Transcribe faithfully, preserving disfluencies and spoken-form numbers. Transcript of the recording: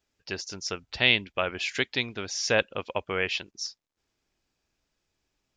distance obtained by restricting the set of operations.